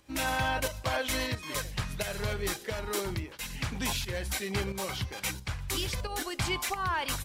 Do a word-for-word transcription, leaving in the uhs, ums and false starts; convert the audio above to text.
Надо по жизни здоровье коровье, да счастья немножко. И чтобы джипарик